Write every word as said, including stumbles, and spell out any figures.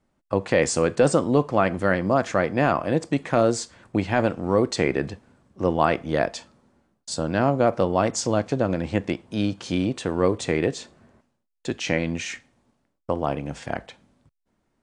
Okay, so it doesn't look like very much right now, and it's because we haven't rotated the light yet. So now I've got the light selected. I'm going to hit the E key to rotate it to change the lighting effect.